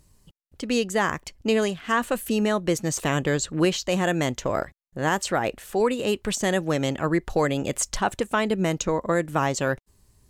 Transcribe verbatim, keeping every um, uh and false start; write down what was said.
To be exact, nearly half of female business founders wish they had a mentor. That's right, forty-eight percent of women are reporting it's tough to find a mentor or advisor,